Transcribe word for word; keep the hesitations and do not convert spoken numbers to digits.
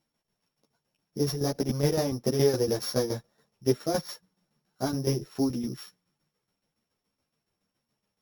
Es la primera entrega de la saga The Fast and the Furious.